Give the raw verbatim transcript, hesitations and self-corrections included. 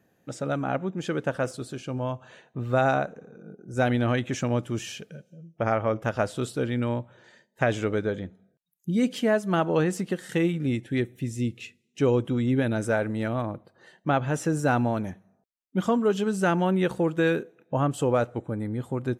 مثلا مربوط میشه به تخصص شما و زمینه هایی که شما توش به هر حال تخصص دارین و تجربه دارین. یکی از مباحثی که خیلی توی فیزیک جادویی به نظر میاد مبحث زمانه. میخوام راجع به زمان یه خورده با هم صحبت بکنیم، یه خورده